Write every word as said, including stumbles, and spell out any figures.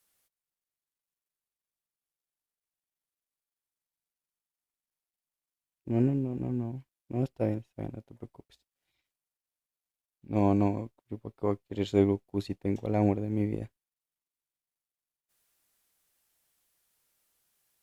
No, no, no, no, no. No, está bien, está bien, no te preocupes. No, no, yo para qué voy a querer ser Goku si tengo al amor de mi vida.